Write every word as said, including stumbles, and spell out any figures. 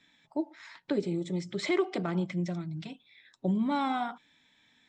또 이제 요즘에 또 새롭게 많이 등장하는 게 엄마